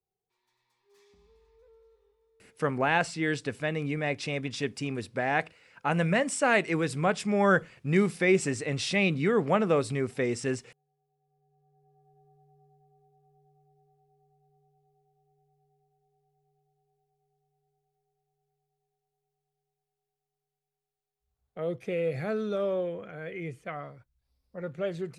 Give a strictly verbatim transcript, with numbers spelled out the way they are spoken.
From last year's defending U M A C championship team was back. On the men's side, it was much more new faces, and Shane, you're one of those new faces. Okay, hello, uh, Ethan. What a pleasure to